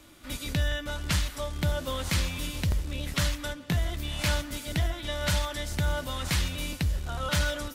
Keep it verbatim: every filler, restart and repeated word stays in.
میگی به من میخوام نباشی، میخوای من بمیرم دیگه نگرانش نباشی.